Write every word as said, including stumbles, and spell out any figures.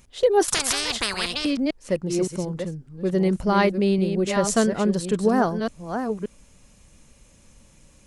She must be wicked, said Missus Thornton, with an implied meaning which her son understood well.